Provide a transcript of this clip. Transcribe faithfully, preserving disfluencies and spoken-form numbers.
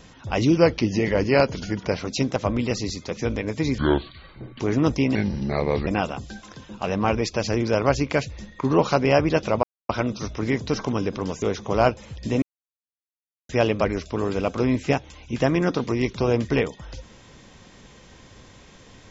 Ayuda que llega ya a trescientas ochenta familias en situación de necesidad, pues no tienen nada de nada. Además de estas ayudas básicas, Cruz Roja de Ávila trabaja en otros proyectos como el de promoción escolar de en varios pueblos de la provincia y también otro proyecto de empleo.